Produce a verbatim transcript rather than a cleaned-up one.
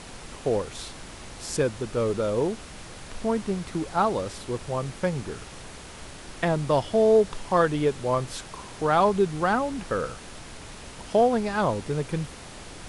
"Course," said the Dodo, pointing to Alice with one finger. And the whole party at once crowded round her, calling out in a confused